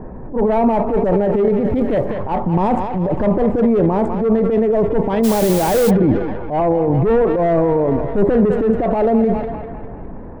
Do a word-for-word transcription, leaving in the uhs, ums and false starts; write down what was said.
programme आपको करना चाहिए कि ठीक है आप मास्क कंपलसरी है, मास्क जो नहीं पहनेगा उसको फाइन मारेंगे, आई एग्री, जो सोशल डिस्टेंस का पालन नहीं